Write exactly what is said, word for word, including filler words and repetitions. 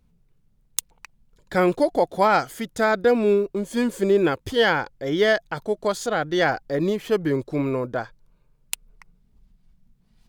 Kanko kɔkɔɔ a fitaa da mu mfimfini na pea a ɛyɛ akokɔ srade a ani hwɛ benkum no da.